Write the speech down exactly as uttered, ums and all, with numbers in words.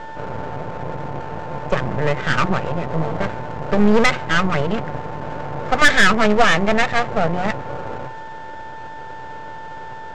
จับเลยหาหอยเนี่ยตรงนี้ปะตรงนี้ไหมหาหอยเนี่ยเขามาหาหอยหวานกันนะคะแถวเนี้ย